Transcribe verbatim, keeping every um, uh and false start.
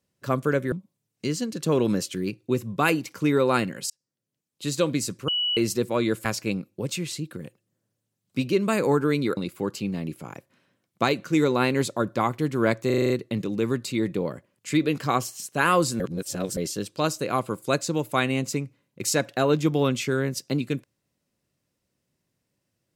comfort of your home isn't a total mystery with Byte clear aligners. Just don't be surprised if all you're asking, what's your secret? Begin by ordering your only fourteen ninety-five. Byte clear aligners are doctor-directed and delivered to your door. Treatment costs thousands of sales basis, plus they offer flexible financing, accept eligible insurance, and you can